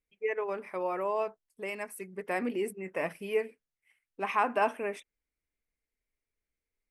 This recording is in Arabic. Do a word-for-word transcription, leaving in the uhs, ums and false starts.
كتير والحوارات تلاقي نفسك بتعمل إذن تأخير لحد آخر الشهر.